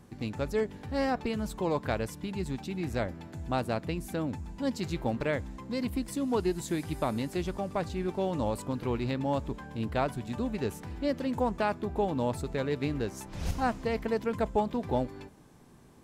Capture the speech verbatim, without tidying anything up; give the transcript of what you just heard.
O que tem que fazer é apenas colocar as pilhas e utilizar. Mas atenção, antes de comprar, verifique se o modelo do seu equipamento seja compatível com o nosso controle remoto. Em caso de dúvidas, entre em contato com o nosso Televendas. A Tecla Eletrônica ponto com